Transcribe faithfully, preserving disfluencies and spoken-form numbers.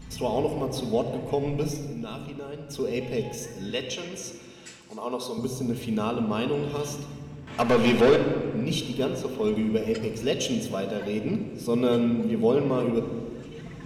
Dass du auch noch mal zu Wort gekommen bist im Nachhinein zu Apex Legends und auch noch so ein bisschen eine finale Meinung hast. Aber wir wollen nicht die ganze Folge über Apex Legends weiterreden, sondern wir wollen mal über